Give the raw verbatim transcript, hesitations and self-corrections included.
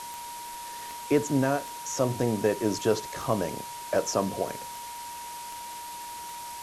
It's not something that is just coming at some point.